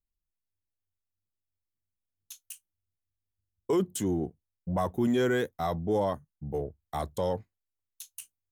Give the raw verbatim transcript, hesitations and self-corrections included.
Otu gbakwunyere abụọ bụ atọ.